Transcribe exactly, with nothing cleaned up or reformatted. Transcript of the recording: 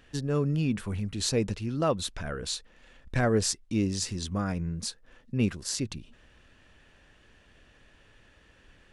is no need for him to say that he loves Paris. Paris is his mind's natal city.